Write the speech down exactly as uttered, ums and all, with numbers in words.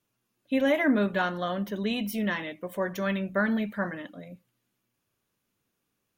He later moved on loan to Leeds United before joining Burnley permanently.